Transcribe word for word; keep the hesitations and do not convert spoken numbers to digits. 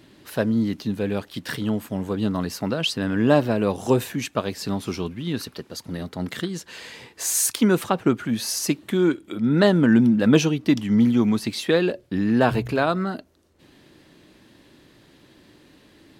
Famille est une valeur qui triomphe, on le voit bien dans les sondages, c'est même la valeur refuge par excellence aujourd'hui, c'est peut-être parce qu'on est en temps de crise. Ce qui me frappe le plus, c'est que même le, la majorité du milieu homosexuel la réclame